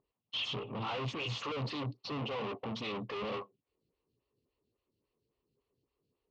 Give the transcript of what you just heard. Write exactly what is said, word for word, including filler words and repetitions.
是，我还是除了这症状，我估计得